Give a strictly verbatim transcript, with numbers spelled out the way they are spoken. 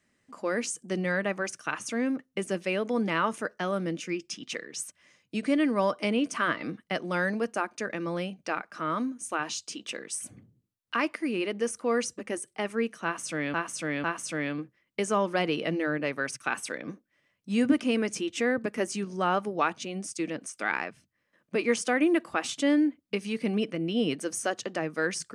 course, the Neurodiverse Classroom, is available now for elementary teachers. You can enroll anytime at learnwithdremily.com slash teachers. I created this course because every classroom, classroom, classroom is already a neurodiverse classroom. You became a teacher because you love watching students thrive, but you're starting to question if you can meet the needs of such a diverse group